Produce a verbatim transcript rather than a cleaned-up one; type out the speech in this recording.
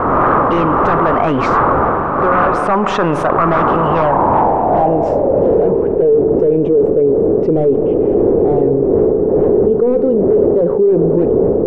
in Dublin eight. There are assumptions that we're making here, and they're dangerous things to make. Um,